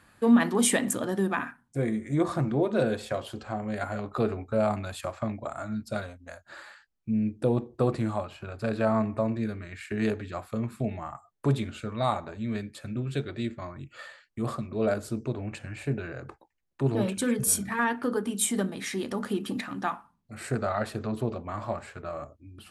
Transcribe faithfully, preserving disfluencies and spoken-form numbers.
有蛮多选择的，对吧？对，有很多的小吃摊位啊，还有各种各样的小饭馆在里面，嗯，都都挺好吃的。再加上当地的美食也比较丰富嘛，不仅是辣的，因为成都这个地方有很多来自不同城市的人，不同对，就是城市的人。其他各个地区的美食也都可以品尝到。是的，而且都做的蛮好吃的，